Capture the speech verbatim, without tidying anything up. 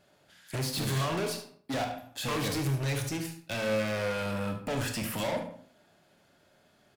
Heeft het je veranderd? Ja, zeker. Positief of negatief? Uh, positief vooral.